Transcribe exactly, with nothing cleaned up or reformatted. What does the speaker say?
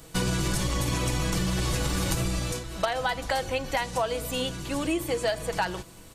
biomedical think tank policy Curie से से ताल्लुक